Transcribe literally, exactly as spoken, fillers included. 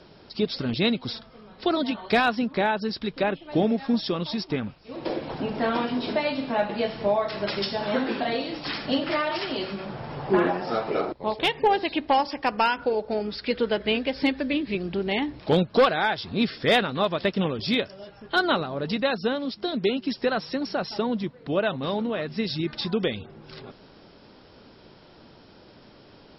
Os mosquitos transgênicos foram de casa em casa explicar como funciona o sistema. Então a gente pede para abrir as portas, a fechamento, para eles entrarem mesmo. Tá? Qualquer coisa que possa acabar com, com o mosquito da dengue é sempre bem-vindo, né? Com coragem e fé na nova tecnologia, Ana Laura, de dez anos, também quis ter a sensação de pôr a mão no Aedes aegypti do bem.